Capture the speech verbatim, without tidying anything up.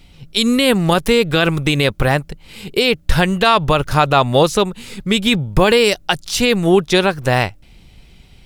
इन्ने मते गर्म दिनें परैंत्त एह् ठंडा बरखा दा मौसम मिगी बड़े अच्छे मूड च रखदा ऐ।